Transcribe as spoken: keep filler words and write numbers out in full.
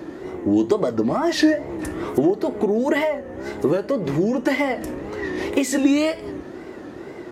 वो तो बदमाश है, वो तो क्रूर है, वह तो धूर्त है, इसलिए